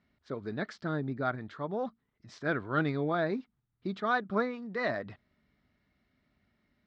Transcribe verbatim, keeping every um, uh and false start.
So the next time he got in trouble, instead of running away, he tried playing dead.